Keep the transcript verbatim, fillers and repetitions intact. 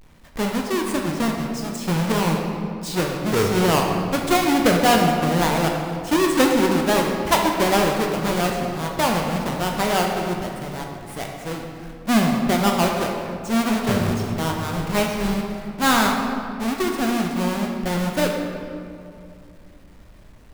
感觉这次好像比之前要久一些哦。那终于等到你回来了。其实前几个礼拜他一回来我就赶快邀请他，但我没想到他要去日本参加比赛，所以嗯等了好久，今天终于请到他，很开心。那我们就从以前嗯在